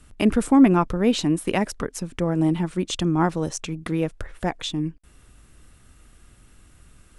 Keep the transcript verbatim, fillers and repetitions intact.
In performing operations, the experts of Dorlin have reached a marvelous degree of perfection.